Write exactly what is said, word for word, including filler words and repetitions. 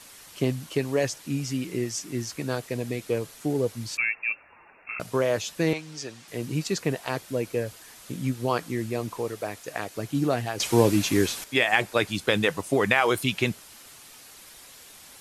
can can rest easy, is is not going to make a fool of himself, brash things, and, and he's just going to act like a you want your young quarterback to act, like Eli has for all these years. Yeah, act like he's been there before. Now, if he can